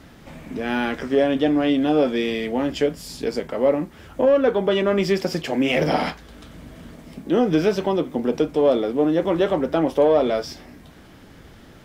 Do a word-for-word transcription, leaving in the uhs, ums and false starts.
Ya, creo que ya, ya no hay nada de one shots, ya se acabaron. Hola, compañero, ni si estás hecho mierda. No, desde hace cuando completé todas las... Bueno, ya, ya completamos todas las...